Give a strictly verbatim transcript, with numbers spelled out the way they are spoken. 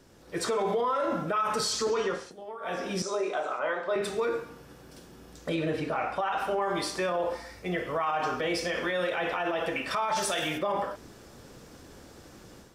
It's going to, one, not destroy your floor as easily as iron plates would. Even if you got a platform, you still, in your garage or basement, really, I, I like to be cautious, I use bumper.